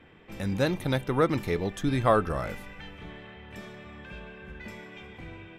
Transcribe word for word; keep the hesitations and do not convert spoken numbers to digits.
and then connect the ribbon cable to the hard drive.